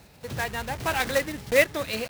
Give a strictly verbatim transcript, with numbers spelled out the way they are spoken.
ਦਿੱਤਾ ਜਾਂਦਾ, ਪਰ ਅਗਲੇ ਦਿਨ ਫਿਰ ਤੋਂ ਇਹ